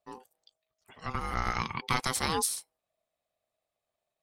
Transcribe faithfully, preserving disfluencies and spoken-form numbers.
uh, data science.